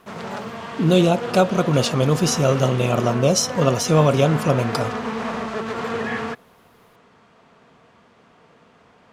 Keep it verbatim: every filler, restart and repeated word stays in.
No hi ha cap reconeixement oficial del neerlandès o de la seva variant flamenca.